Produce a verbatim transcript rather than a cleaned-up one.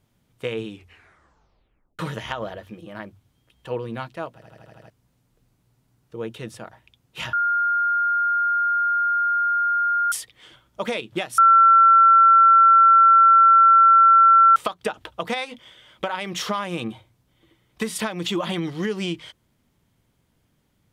they tore the hell out of me, and I'm totally knocked out by, by, by, by the way kids are. Yeah. Okay, yes. Fucked up, okay? But I am trying. This time with you, I am really